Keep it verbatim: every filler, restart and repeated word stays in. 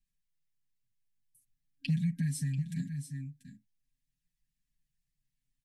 ¿Qué representa? ¿Qué representa?